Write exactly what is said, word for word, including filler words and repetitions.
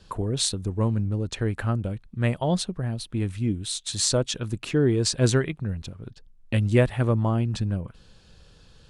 course of the Roman military conduct may also perhaps be of use to such of the curious as are ignorant of it, and yet have a mind to know it.